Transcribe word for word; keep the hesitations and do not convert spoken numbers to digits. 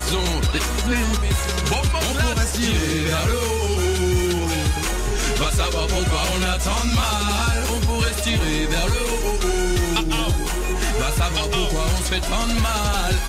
Bon, on va tirer vers le haut. Va savoir pourquoi on a tant de mal. On pourrait se tirer vers le haut. Va savoir pourquoi on se fait tant de mal.